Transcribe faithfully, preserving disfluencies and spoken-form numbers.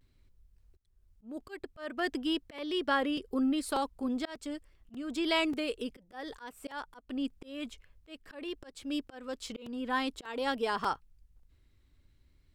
मुकट पर्बत गी पैह्‌ली बारी उन्नी सौ कुंजा च न्यूजीलैंड दे इक दल आसेआ अपनी तेज ते खड़ी पच्छमी पर्वतश्रेणी राहें चाढ़ेआ गेआ हा।